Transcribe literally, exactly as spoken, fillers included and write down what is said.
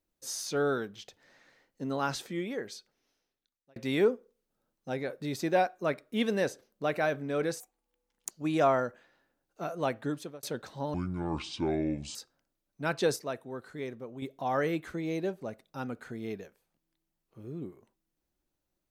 surged in the last few years. Like, do you? Like, uh, do you see that? Like, even this, like I've noticed, we are, uh, like groups of us are calling ourselves, not just like we're creative, but we are a creative. Like, I'm a creative. Ooh.